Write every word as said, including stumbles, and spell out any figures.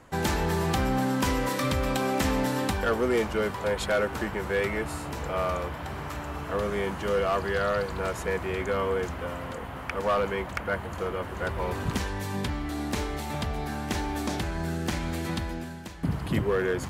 I really enjoyed playing Shadow Creek in Vegas. Uh, I really enjoyed Aviara in uh, San Diego, and uh, Aronimink back in Philadelphia, back home. Keyword is